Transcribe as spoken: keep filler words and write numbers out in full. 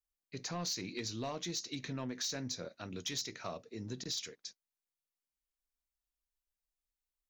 Itarsi is largest economic center and logistic hub in the district.